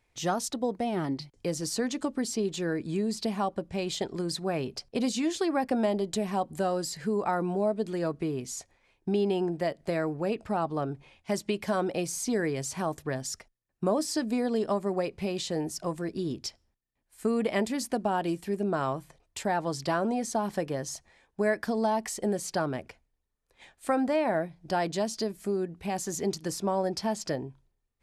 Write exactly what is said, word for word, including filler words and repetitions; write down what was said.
Adjustable band is a surgical procedure used to help a patient lose weight. It is usually recommended to help those who are morbidly obese, meaning that their weight problem has become a serious health risk. Most severely overweight patients overeat. Food enters the body through the mouth, travels down the esophagus, where it collects in the stomach. From there, digestive food passes into the small intestine.